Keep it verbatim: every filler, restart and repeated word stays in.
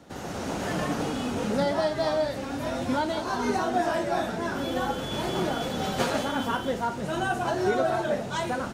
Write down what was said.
Wait, wait, wait, wait. Gimana? Sana, sana, satu, satu. Sana, satu. Sana.